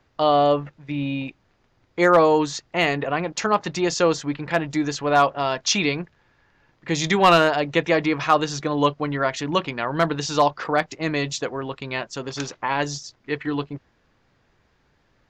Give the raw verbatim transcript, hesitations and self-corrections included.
of the arrow's end, and I'm going to turn off the D S O so we can kind of do this without uh, cheating, because you do want to uh, get the idea of how this is going to look when you're actually looking. Now remember, this is all correct image that we're looking at, so this is as if you're looking.